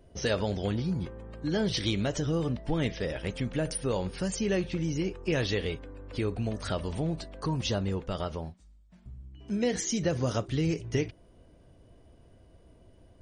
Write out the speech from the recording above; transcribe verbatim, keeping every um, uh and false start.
C'est à vendre en ligne. Lingerie Matterhorn point F R est une plateforme facile à utiliser et à gérer, qui augmentera vos ventes comme jamais auparavant. Merci d'avoir appelé Tech.